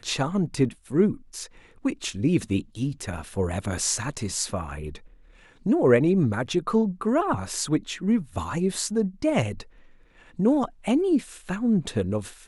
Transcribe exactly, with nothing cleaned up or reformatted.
enchanted fruits, which leave the eater forever satisfied, nor any magical grass which revives the dead, nor any fountain of